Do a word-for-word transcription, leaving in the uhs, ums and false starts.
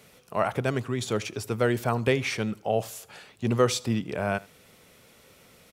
or academic research is the very foundation of university uh,